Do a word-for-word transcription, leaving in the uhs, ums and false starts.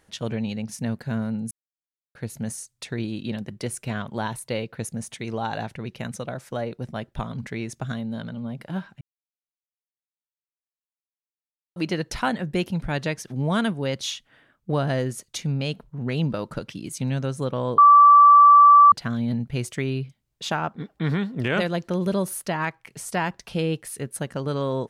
children eating snow cones, Christmas tree, you know, the discount last day Christmas tree lot after we canceled our flight with like palm trees behind them. And I'm like, oh. We did a ton of baking projects, one of which was to make rainbow cookies. You know, those little Italian pastry shop? Mm-hmm, yeah. They're like the little stack stacked cakes. It's like a little